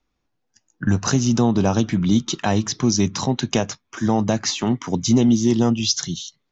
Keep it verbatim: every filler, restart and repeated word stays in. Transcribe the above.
Le président de la République a exposé trente-quatre plans d'action pour dynamiser l'industrie.